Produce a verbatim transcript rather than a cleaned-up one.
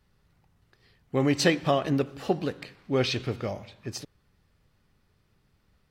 When we take part in the public worship of God, it's